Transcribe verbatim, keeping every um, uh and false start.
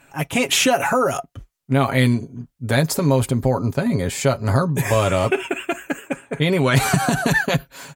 I can't shut her up. No, and that's the most important thing is shutting her butt up. Anyway,